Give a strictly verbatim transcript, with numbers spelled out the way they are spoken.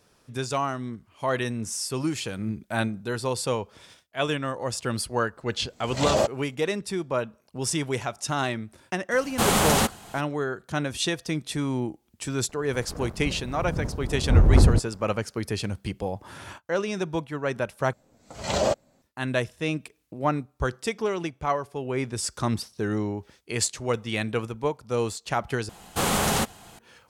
disarm Hardin's solution. And there's also Elinor Ostrom's work, which I would love we get into, but we'll see if we have time. And early in the book, and we're kind of shifting to to the story of exploitation, not of exploitation of resources, but of exploitation of people. Early in the book, you write that frac... And I think one particularly powerful way this comes through is toward the end of the book, those chapters